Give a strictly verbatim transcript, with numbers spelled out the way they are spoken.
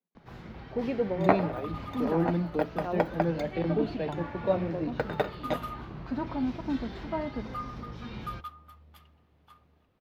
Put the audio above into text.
고기도 먹어요. The old man persisted in his attempt to strike up a conversation. 부족하면 조금 더 추가해도 돼.